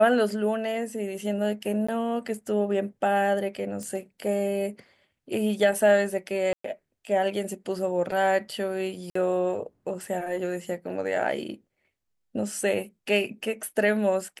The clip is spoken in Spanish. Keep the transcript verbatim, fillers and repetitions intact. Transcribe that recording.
los lunes y diciendo de que no, que estuvo bien padre, que no sé qué, y ya sabes de que, que alguien se puso borracho y yo, o sea, yo decía como de, ay, no sé, qué, qué extremos,